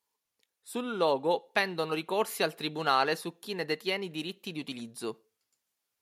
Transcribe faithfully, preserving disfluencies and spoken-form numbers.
Sul logo pendono ricorsi al tribunale su chi ne detiene i diritti di utilizzo.